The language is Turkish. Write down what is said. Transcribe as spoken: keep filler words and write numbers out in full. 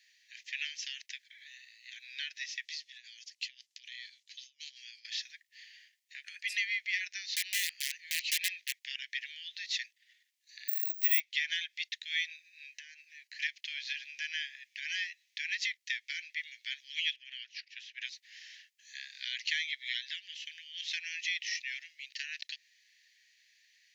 Finans artık yani neredeyse biz bile artık kağıt parayı kullanmamaya başladık. Ya bu bir nevi bir yerden sonra ülkenin bir para birimi olduğu için e, direkt genel Bitcoin'den kripto üzerinden döne, dönecek de ben bilmiyorum. Ben on yıl bana açıkçası biraz e, erken gibi geldi ama sonra on sene önceyi düşünüyorum. İnternet